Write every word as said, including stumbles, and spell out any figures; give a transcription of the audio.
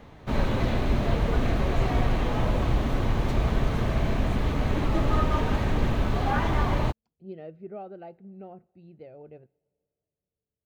You know, if you'd rather like not be there or whatever.